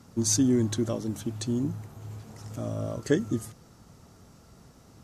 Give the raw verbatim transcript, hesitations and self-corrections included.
And see you in two thousand fifteen. Uh, okay. If